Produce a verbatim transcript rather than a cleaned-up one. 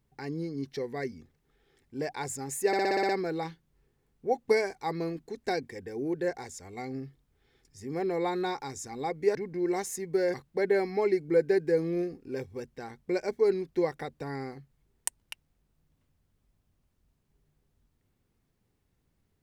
anyi nyitsɔ va yi. Le azã sia me la, wokpe ame ŋkuta geɖewo ɖe azã la ŋu. Zimenɔla na azã la bia ɖuɖu la si be akpe ɖe mɔligbledede ŋu le ʋeta kple eƒe nutoa katã.